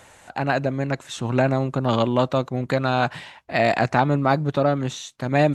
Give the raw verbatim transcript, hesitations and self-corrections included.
انا اقدم منك في الشغلانه، ممكن اغلطك، ممكن أ- اتعامل معاك بطريقه مش تمام.